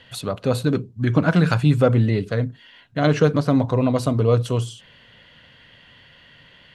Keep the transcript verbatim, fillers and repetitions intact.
بس بقى بتبقى سيدة، بيكون اكل خفيف بقى بالليل، فاهم؟ يعني شويه مثلا مكرونه مثلا بالوايت صوص.